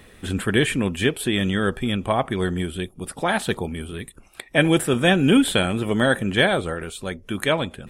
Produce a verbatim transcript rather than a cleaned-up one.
in traditional gypsy and European popular music with classical music and with the then new sounds of American jazz artists like Duke Ellington.